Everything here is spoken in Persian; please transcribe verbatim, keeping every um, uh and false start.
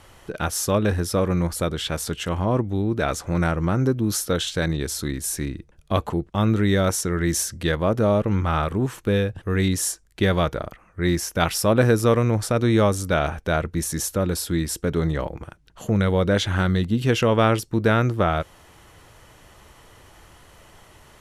از سال هزار و نهصد و شصت و چهار بود از هنرمند دوست داشتنی سوئیسی آکوب آندریاس ریس گوادار معروف به ریس گوادار. ریس در سال هزار و نهصد و یازده در بیسیستال سوئیس به دنیا آمد. خانواده‌اش همگی کشاورز بودند و